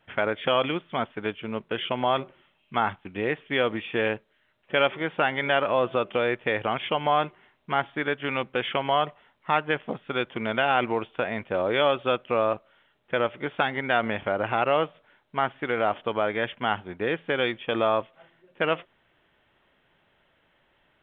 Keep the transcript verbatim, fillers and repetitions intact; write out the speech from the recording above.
فرچالوس مسیر جنوب به شمال محدوده سیاویشه. ترافیک سنگین در آزادراه تهران شمال مسیر جنوب به شمال حد فاصله تونل البرز تا انتهای آزادراه. ترافیک سنگین در محور هراز مسیر رفت و برگشت محدوده سرایی چلاو. ترافیک